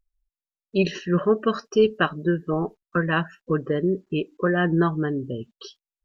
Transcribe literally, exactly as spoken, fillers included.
Il fut remporté par devant Olaf Odden et Ola Normannbek.